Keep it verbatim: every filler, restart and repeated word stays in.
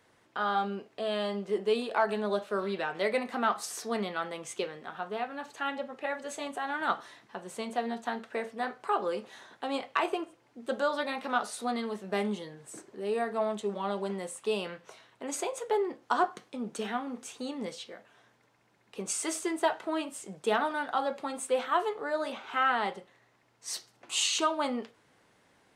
Um, and they are going to look for a rebound. They're going to come out swinging on Thanksgiving. Now, have they have enough time to prepare for the Saints? I don't know. Have the Saints have enough time to prepare for them? Probably. I mean, I think the Bills are going to come out swinging with vengeance. They are going to want to win this game. And the Saints have been an up and down team this year. Consistent at points, down on other points. They haven't really had showing